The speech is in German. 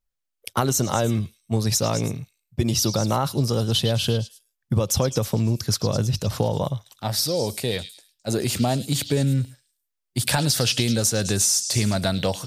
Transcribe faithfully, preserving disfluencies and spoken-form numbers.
alles in allem muss ich sagen, bin ich sogar nach unserer Recherche überzeugter vom Nutri-Score, als ich davor war. Ach so, okay. Also ich meine, ich bin, ich kann es verstehen, dass er das Thema dann doch